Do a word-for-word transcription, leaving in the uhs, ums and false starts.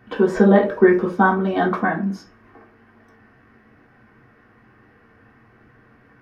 to a select group of family and friends.